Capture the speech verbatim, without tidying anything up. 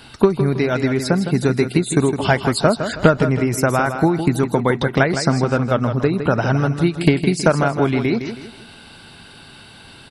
को हिउँदे अधिवेशन हिजोदेखि शुरू भएको छ। प्रतिनिधि सभाको हिजोको बैठकलाई सम्बोधन गर्नुहुँदै प्रधानमन्त्री केपी शर्मा ओलीले